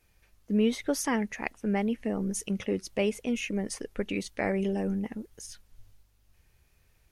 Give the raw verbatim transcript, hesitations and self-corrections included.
The musical soundtrack for many films includes bass instruments that produce very low notes.